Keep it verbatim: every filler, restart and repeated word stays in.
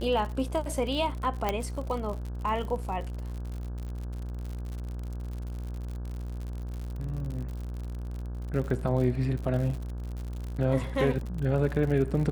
Y la pista sería: aparezco cuando algo falta. Mm, creo que está muy difícil para mí. Me vas a creer, me vas a creer medio tonto,